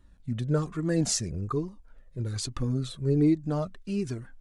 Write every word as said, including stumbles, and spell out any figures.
You did not remain single, and I suppose we need not either.